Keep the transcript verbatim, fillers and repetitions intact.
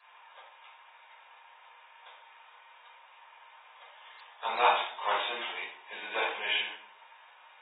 And that, quite simply, is the definition